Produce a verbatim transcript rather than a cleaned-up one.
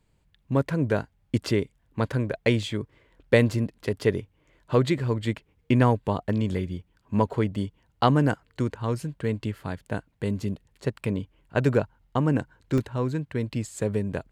ꯃꯊꯪꯗ ꯏꯆꯦ ꯃꯊꯪꯗ ꯑꯩꯁꯨ ꯄꯦꯟꯁꯤꯟ ꯆꯠꯆꯔꯦ ꯍꯧꯖꯤꯛ ꯍꯧꯖꯤꯛ ꯏꯅꯥꯎꯄꯥ ꯑꯅꯤ ꯂꯩꯔꯤ ꯃꯈꯣꯏꯗꯤ ꯑꯃꯅ ꯇꯨ ꯊꯥꯎꯖꯟ ꯇ꯭ꯋꯦꯟꯇꯤ ꯐꯥꯏꯚꯇ ꯄꯦꯟꯁꯤꯟ ꯆꯠꯀꯅꯤ ꯑꯗꯨꯒ ꯑꯃꯅ ꯇꯨ ꯊꯥꯎꯖꯟ ꯇ꯭ꯋꯦꯟꯇꯤ ꯁꯚꯦꯟꯗ